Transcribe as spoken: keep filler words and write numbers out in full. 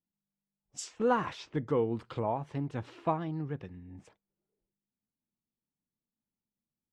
Slash the gold cloth into fine ribbons.